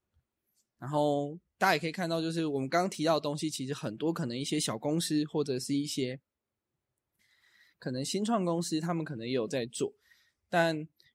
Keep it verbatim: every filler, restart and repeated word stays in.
然后大家也可以看到，就是我们刚刚提到的东西，其实很多可能一些小公司或者是一些可能新创公司，他们可能也有在做，但